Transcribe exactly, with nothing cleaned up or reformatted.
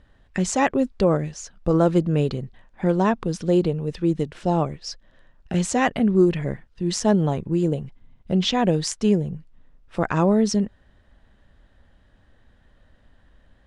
I sat with Doris, beloved maiden, her lap was laden with wreathed flowers. I sat and wooed her, through sunlight wheeling, and shadows stealing, for hours and